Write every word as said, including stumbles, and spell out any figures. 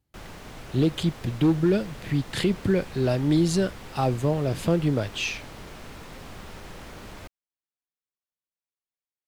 L'équipe double puis triple la mise avant la fin du match.